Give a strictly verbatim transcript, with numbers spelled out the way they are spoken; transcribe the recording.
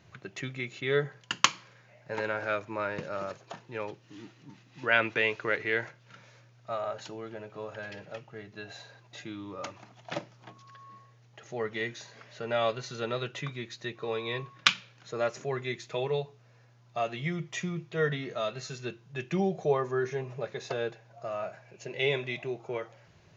put the two gig here, and then I have my uh, you know RAM bank right here. Uh, so we're gonna go ahead and upgrade this to um, to four gigs. So now this is another two gig stick going in. So that's four gigs total. Uh, the U two thirty, uh, this is the, the dual core version. Like I said, uh, it's an A M D dual core.